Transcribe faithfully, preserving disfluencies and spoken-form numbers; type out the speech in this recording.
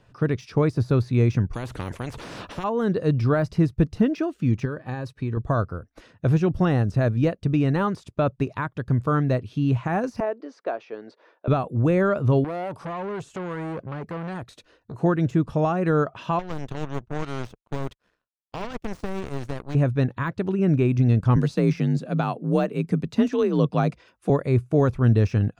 Critics' Choice Association press conference, Holland addressed his potential future as Peter Parker. Official plans have yet to be announced, but the actor confirmed that he has had discussions about where the wall crawler story might go next. According to Collider, Holland told reporters, quote, "All I can say is that we have been actively engaging in conversations about what it could potentially look like for a fourth rendition